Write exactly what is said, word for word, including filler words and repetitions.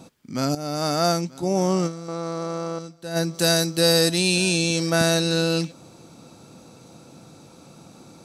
ما كنت تدري ما